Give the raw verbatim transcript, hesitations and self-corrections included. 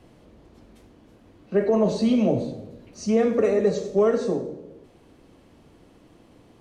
Reconocimos siempre el esfuerzo